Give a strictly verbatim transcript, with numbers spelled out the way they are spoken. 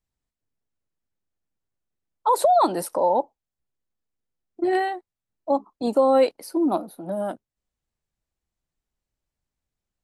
あ、そうなんですか？ね。あ、意外。そうなんですね。